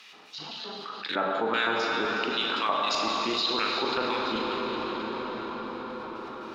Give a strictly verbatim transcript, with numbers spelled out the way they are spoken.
La province de Toliara est située sur la côte atlantique.